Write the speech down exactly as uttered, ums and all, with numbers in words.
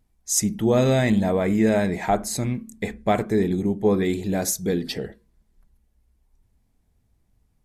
Situada en la bahía de Hudson, es parte del grupo de islas Belcher.